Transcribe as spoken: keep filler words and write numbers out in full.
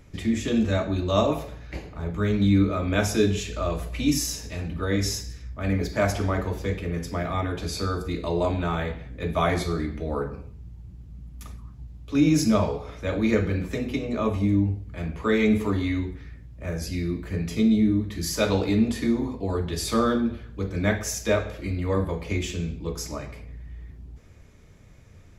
Institution that we love. I bring you a message of peace and grace. My name is Pastor Michael Fick, and it's my honor to serve the Alumni Advisory Board. Please know that we have been thinking of you and praying for you as you continue to settle into or discern what the next step in your vocation looks like.